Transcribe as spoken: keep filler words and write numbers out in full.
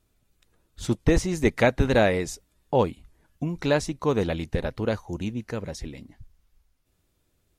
Su tesis de cátedra es "Hoy, un clásico de la literatura jurídica brasileña".